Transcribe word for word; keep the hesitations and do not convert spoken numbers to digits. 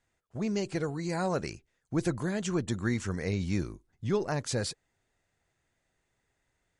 We make it a reality. With a graduate degree from A U, you'll access